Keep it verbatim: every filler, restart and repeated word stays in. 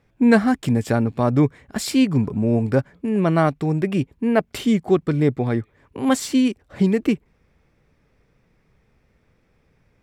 ꯅꯍꯥꯛꯀꯤ ꯅꯆꯥꯅꯨꯄꯥꯗꯨ ꯑꯁꯤꯒꯨꯝꯕ ꯃꯑꯣꯡꯗ ꯃꯅꯥꯇꯣꯟꯗꯒꯤ ꯅꯞꯊꯤ ꯀꯣꯠꯄ ꯂꯦꯞꯄꯣ ꯍꯥꯏꯌꯨ꯫ ꯃꯁꯤ ꯍꯩꯅꯗꯦ꯫